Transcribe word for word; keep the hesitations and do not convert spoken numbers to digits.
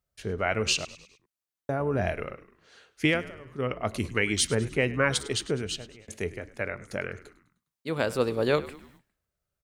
fővárosa. Például erről. Fiatalokról, akik megismerik egymást, és közösen értéket teremtenek. Juhász Zoli vagyok.